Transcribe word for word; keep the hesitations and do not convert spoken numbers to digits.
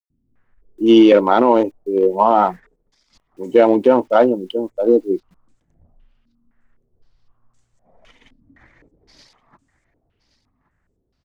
Y hermano, este, wow, mucha, mucha nostalgia, mucha nostalgia. Que...